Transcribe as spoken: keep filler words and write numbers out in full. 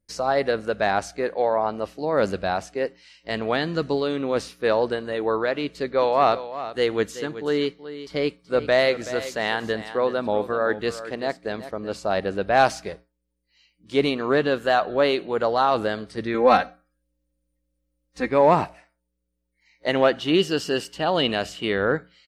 side of the basket or on the floor of the basket. And when the balloon was filled and they were ready to go up, they would simply take the bags of sand and throw them over or disconnect them from the side of the basket. Getting rid of that weight would allow them to do what? To go up. And what Jesus is telling us here